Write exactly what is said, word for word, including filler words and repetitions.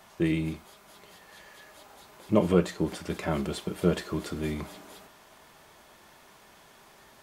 the, not vertical to the canvas, but vertical to the